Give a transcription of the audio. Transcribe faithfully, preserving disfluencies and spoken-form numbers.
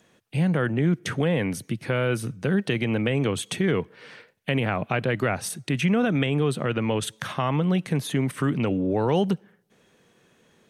and our new twins because they're digging the mangoes too. Anyhow, I digress. Did you know that mangoes are the most commonly consumed fruit in the world?